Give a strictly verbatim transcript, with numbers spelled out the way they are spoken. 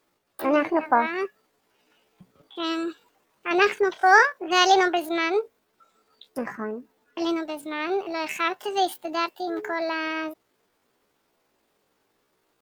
אנחנו פה. כן. אנחנו פה, ועלינו בזמן. נכון. עלינו בזמן, לא איחרת והסתדרתי עם כל ה...